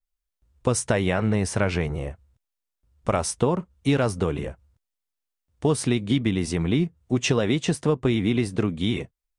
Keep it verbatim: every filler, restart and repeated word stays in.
Постоянные сражения. Простор и раздолье. После гибели Земли у человечества появились другие,